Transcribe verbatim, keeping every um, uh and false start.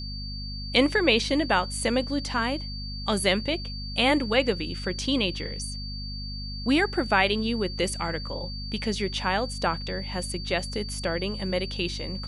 Information about semaglutide, Ozempic, and Wegovy for teenagers. We are providing you with this article because your child's doctor has suggested starting a medication